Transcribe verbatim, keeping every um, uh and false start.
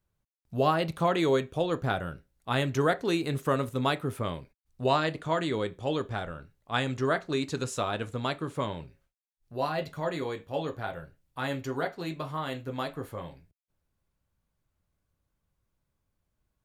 Wide cardioid polar pattern. I am directly in front of the microphone. Wide cardioid polar pattern. I am directly to the side of the microphone. Wide cardioid polar pattern. I am directly behind the microphone.